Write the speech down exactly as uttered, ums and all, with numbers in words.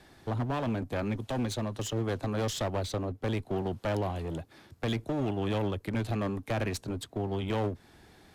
Valmentaja, niin kuin Tommi sanoi tuossa hyvin, että hän on jossain vaiheessa sanonut, että peli kuuluu pelaajille. Peli kuuluu jollekin. Nyt hän on kärjistänyt, että se kuuluu joukkueelle.